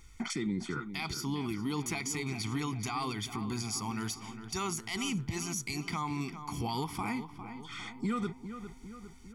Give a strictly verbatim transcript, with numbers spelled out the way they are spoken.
Tax savings here. Absolutely. Real tax savings, real dollars for business owners. Does any business income qualify? You know, the